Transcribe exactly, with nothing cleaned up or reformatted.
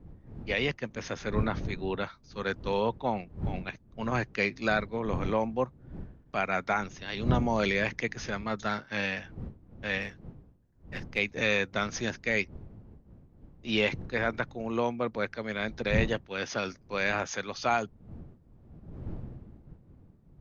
Y ahí es que empecé a hacer unas figuras, sobre todo con, con es- unos skates largos, los longboard, para dancing. Hay una modalidad de skate que se llama dan- eh, eh, skate, eh, dancing skate. Y es que andas con un longboard, puedes caminar entre ellas, puedes, sal- puedes hacer los saltos